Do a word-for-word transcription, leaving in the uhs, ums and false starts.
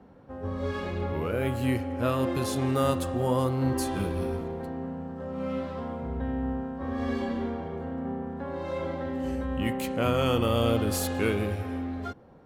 Where your help is not wanted, you cannot escape.